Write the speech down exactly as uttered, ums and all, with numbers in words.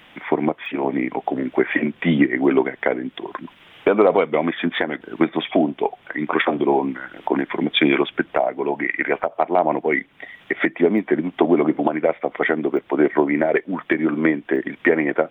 informazioni o comunque sentire quello che accade intorno. E allora poi abbiamo messo insieme questo spunto, incrociandolo con, con le informazioni dello spettacolo, che in realtà parlavano poi effettivamente di tutto quello che l'umanità sta facendo per poter rovinare ulteriormente il pianeta,